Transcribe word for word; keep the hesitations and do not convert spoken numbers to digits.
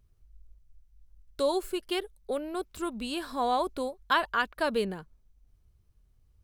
তৌফিকের অন্যত্র বিয়ে হওয়াও তো আর আটকাবে না